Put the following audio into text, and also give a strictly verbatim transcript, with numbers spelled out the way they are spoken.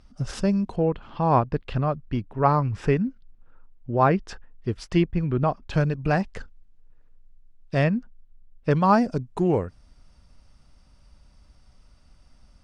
A thing called hard that cannot be ground thin, white if steeping will not turn it black. And am I a gourd?